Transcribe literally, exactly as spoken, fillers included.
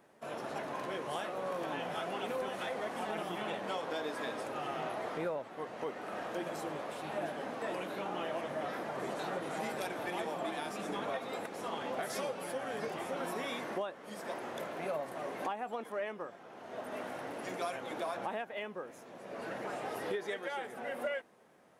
Wait, what? Uh, I want to film. I recommend you didn't know that is his. Uh, Yo. Thank you so much. I want to film my autograph. He got a video of me asking him about it. So, so, so is he. What? He's got. Yo. I have one for Amber. You got it. You got it. I have Amber's. Here's the Amber.